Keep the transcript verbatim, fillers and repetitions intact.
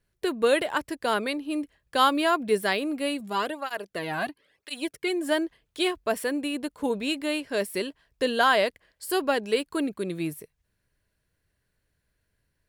تہٕ بٔڑۍ اتھہٕ کامٮ۪ن ہٕنٛدۍ کامیاب ڈیزاین گٔیۍ وارٕ وارٕ تیار تہٕ یِتھ کٔنۍ زن کینٛہہ پسندیدٕ خوٗبیہِ گٔیۍ حٲصِل تہٕ لایق سۄ بدلے کُنہِ کُنہِ وِزِ۔